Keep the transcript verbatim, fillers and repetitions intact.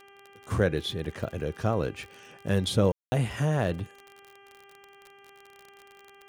credits at a, at a college. And so I had